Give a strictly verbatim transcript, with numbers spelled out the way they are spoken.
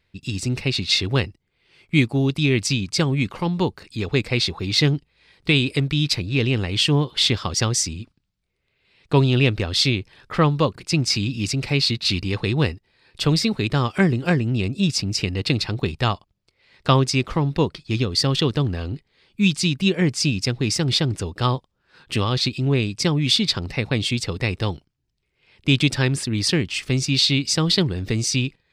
已经开始持稳，预估第二季教育 Chromebook 也会开始回升，对 N B 产业链来说是好消息。供应链表示 Chromebook 近期已经开始止跌回稳，重新回到二零二零年疫情前的正常轨道。高阶 Chromebook 也有销售动能，预计第二季将会向上走高，主要是因为教育市场汰换需求带动。DigiTimes Research 分析师肖胜伦分析，